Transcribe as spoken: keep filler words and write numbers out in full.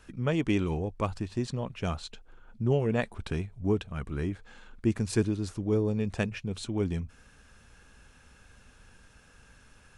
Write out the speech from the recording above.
It may be law, but it is not just, nor in equity would, I believe, be considered as the will and intention of Sir William.